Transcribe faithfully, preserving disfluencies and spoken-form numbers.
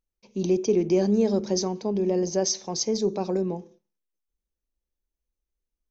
Il était le dernier représentant de l'Alsace française au Parlement.